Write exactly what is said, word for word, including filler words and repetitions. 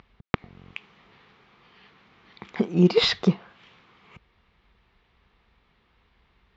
иришки